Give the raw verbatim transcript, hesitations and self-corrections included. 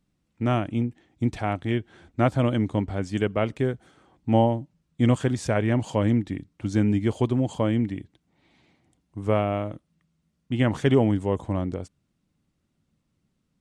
نه، این این تغییر نه تنها امکان پذیره بلکه ما اینو خیلی سریع هم خواهیم دید، تو زندگی خودمون خواهیم دید و میگم خیلی امیدوار کننده است.